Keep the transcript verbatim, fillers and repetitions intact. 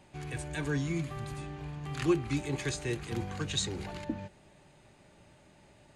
if ever you would be interested in purchasing one.